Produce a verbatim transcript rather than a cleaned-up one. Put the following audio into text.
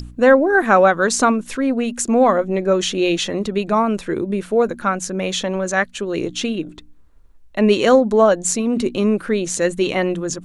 There were, however, some three weeks more of negotiation to be gone through before the consummation was actually achieved, and the ill blood seemed to increase as the end was approaching.